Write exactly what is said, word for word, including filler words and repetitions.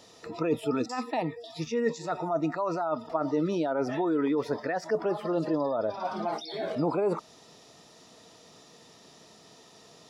prețurile. La fel. Și ce ziceți acum, din cauza pandemiei, a războiului, o să crească prețurile în primăvară? Nu crezi?